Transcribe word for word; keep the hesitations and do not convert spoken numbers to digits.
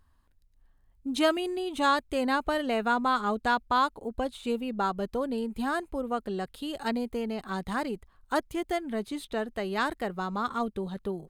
જમીનની જાત તેના પર લેવામાં આવતા પાક ઉપજ જેવી બાબતોને ધ્યાનપૂર્વક લખી અને તેને આધારિત અદ્યતન રજીસ્ટર તૈયાર કરવામાં આવતું હતું.